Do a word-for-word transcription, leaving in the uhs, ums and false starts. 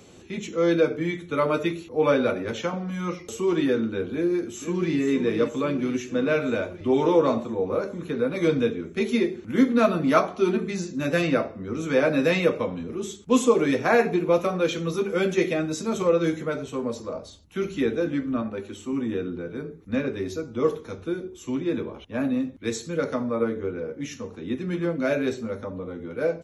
Hiç öyle büyük dramatik olaylar yaşanmıyor. Suriyelileri Suriye ile yapılan görüşmelerle doğru orantılı olarak ülkelerine gönderiyor. Peki Lübnan'ın yaptığını biz neden yapmıyoruz veya neden yapamıyoruz? Bu soruyu her bir vatandaşımızın önce kendisine sonra da hükümete sorması lazım. Türkiye'de Lübnan'daki Suriyelilerin neredeyse dört katı Suriyeli var. Yani resmi rakamlara göre üç nokta yedi milyon, gayri resmi rakamlara göre